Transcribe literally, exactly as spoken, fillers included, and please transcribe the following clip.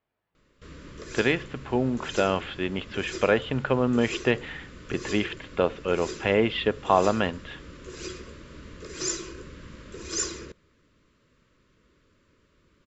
Der erste Punkt, auf den ich zu sprechen kommen möchte, betrifft das Europäische Parlament.